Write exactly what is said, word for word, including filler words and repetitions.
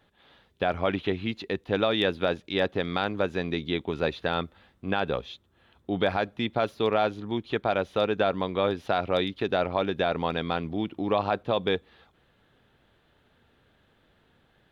در حالی که هیچ اطلاعی از وضعیت من و زندگی گذشته‌ام نداشت. او به حدی پست و رذل بود که پرستار درمانگاه صحرایی که در حال درمان من بود او را حتی به